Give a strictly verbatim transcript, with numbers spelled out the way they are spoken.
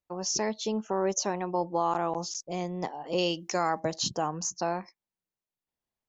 I was searching for returnable bottles in a garbage dumpster.